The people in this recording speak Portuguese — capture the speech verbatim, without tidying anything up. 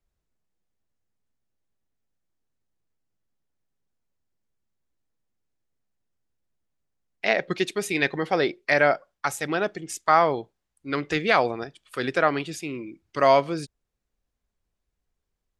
É, porque, tipo assim, né, como eu falei, era a semana principal, não teve aula, né? Tipo, foi literalmente, assim, provas.